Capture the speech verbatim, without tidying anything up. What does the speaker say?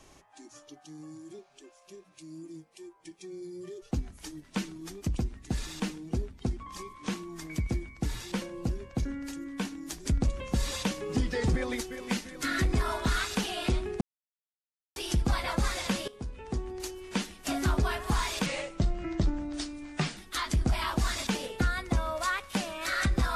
D J Billy, Billy, Billy. I know I can be what I wanna be. If I work hard at it, I'll be where I wanna be. I know I can. I know